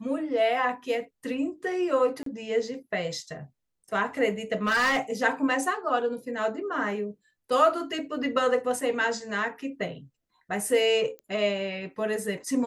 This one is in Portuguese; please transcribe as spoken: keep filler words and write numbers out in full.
Mulher, aqui é trinta e oito dias de festa. Tu acredita? Mas já começa agora, no final de maio. Todo tipo de banda que você imaginar que tem. Vai ser, é, por exemplo, Simone